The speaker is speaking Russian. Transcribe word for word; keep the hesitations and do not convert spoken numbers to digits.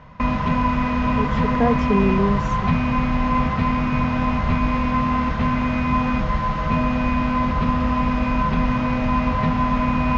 Поджигатели леса.